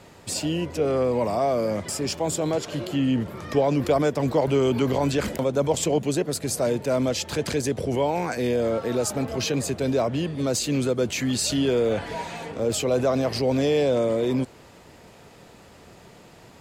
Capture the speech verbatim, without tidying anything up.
Site, euh, voilà, euh, c'est je pense un match qui, qui pourra nous permettre encore de, de grandir. On va d'abord se reposer parce que ça a été un match très très éprouvant et, euh, et la semaine prochaine c'est un derby. Massy nous a battus ici euh, euh, sur la dernière journée euh, et nous